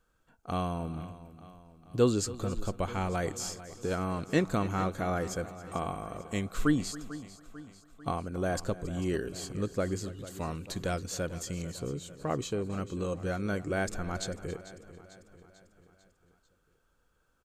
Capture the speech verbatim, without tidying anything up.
Um, those are some kind of couple highlights. The um, income highlights have uh, increased um, in the last couple of years. It looks like this is from two thousand seventeen, so it probably should have went up a little bit. I know last time I checked it,